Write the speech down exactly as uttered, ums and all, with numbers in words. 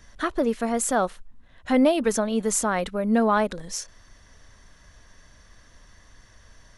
Happily for herself, her neighbors on either side were no idlers.